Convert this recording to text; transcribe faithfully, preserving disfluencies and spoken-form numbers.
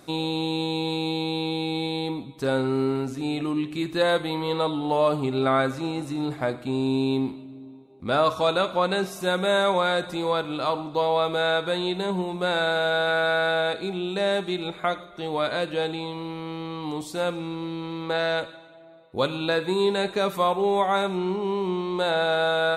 تنزيل الكتاب من الله العزيز الحكيم. ما خلقنا السماوات والأرض وما بينهما إلا بالحق وأجل مسمى والذين كفروا عما